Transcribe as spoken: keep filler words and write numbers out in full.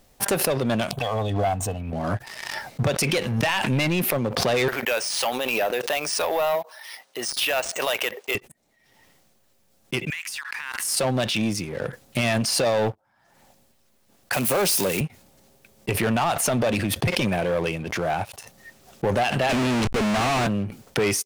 to fill them in the early rounds anymore. But to get that many from a player who does so many other things so well is just like it it it makes your path so much easier. And so conversely, if you're not somebody who's picking that early in the draft, well that that means the non-based